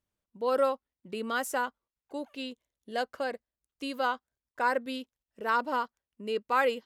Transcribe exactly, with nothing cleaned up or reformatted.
बोरो, डिमासा, कुकी, लखर, तिवा, कार्बी, राभा, नेपाळी